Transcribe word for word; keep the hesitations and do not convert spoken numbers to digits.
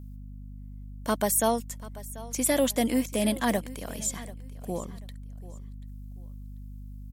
Papa Salt, sisarusten yhteinen adoptioisä, kuollut.